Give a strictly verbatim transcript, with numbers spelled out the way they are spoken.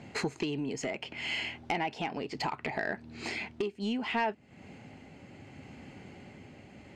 theme music, and I can't wait to talk to her. If you have